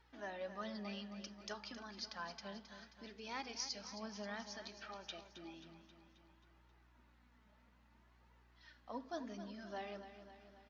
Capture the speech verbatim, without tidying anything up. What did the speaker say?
A variable-named document title will be added to host the Rhapsody project name. Open the new variable